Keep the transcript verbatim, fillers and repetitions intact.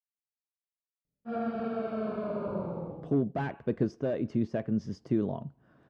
Pull back because thirty-two seconds is too long.